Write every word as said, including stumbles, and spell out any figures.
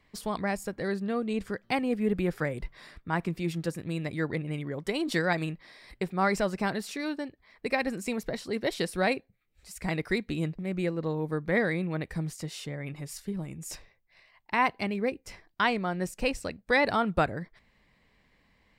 Swamp Rat said there is no need for any of you to be afraid. My confusion doesn't mean that you're in any real danger. I mean, if Maricel's account is true, then the guy doesn't seem especially vicious, right? Just kind of creepy and maybe a little overbearing when it comes to sharing his feelings. At any rate, I am on this case like bread on butter.